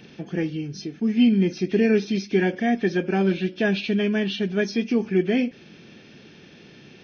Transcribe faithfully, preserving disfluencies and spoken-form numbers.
українців. У Вінниці три російські ракети забрали життя щонайменше двадцятьох людей.